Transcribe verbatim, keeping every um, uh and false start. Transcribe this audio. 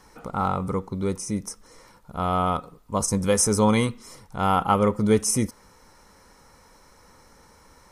a v roku dvetisíc a vlastne dve sezóny a, a v roku dvetisíc